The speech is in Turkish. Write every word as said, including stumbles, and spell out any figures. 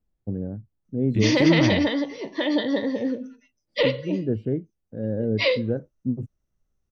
Onu ya. Neydi o? Sunma. Su değil de şey. Ee, evet güzel.